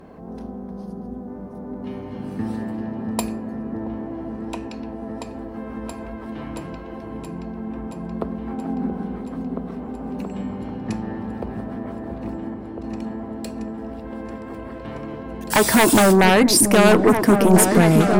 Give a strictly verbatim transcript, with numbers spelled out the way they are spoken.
I coat my large skillet with cooking spray.